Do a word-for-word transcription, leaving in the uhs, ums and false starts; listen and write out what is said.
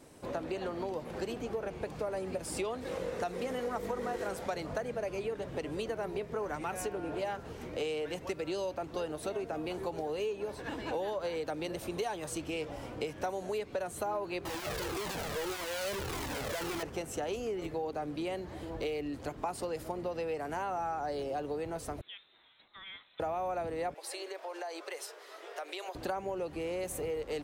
También los nudos críticos respecto a la inversión, también en una forma de transparentar y para que ellos les permita también programarse lo que queda eh, de este periodo, tanto de nosotros y también como de ellos, o eh, también de fin de año. Así que eh, estamos muy esperanzados que el plan de emergencia hídrico o también el traspaso de fondos de veranada eh, al gobierno de San Juan, trabajado a la brevedad posible por la I P R E S. También mostramos lo que es el, el